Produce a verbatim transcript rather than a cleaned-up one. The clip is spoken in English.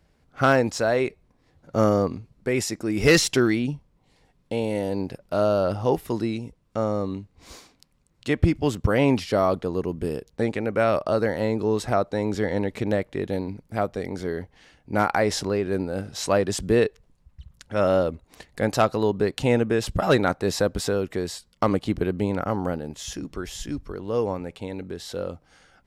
hindsight, um, basically history, and uh, hopefully um, get people's brains jogged a little bit, thinking about other angles, how things are interconnected and how things are not isolated in the slightest bit. Uh, gonna talk a little bit cannabis, probably not this episode because I'm gonna keep it a bean. I'm running super, super low on the cannabis, so